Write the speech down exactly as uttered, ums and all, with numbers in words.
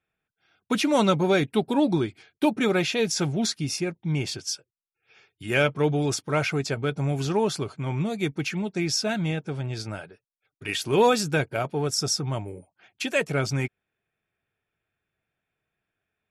Почему она бывает то круглой, то превращается в узкий серп месяца? Я пробовал спрашивать об этом у взрослых, но многие почему-то и сами этого не знали. Пришлось докапываться самому, читать разные